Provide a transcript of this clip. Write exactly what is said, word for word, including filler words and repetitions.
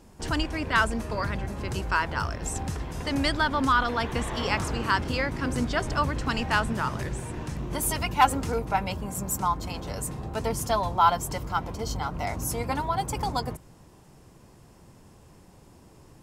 twenty-three thousand four hundred fifty-five dollars. The mid-level model like this E X we have here comes in just over twenty thousand dollars. The Civic has improved by making some small changes, but there's still a lot of stiff competition out there, so you're going to want to take a look at